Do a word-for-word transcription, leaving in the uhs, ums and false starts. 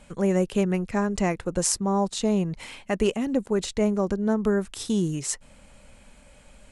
They came in contact with a small chain, at the end of which dangled a number of keys.